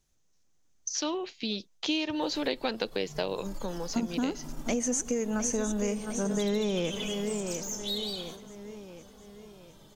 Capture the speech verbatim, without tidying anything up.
Sofi, qué hermosura. ¿Y cuánto cuesta o cómo se mira eso? Eso es que no sé dónde, dónde ver.